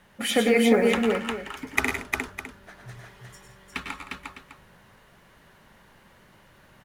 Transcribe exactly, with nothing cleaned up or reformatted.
przebiegły.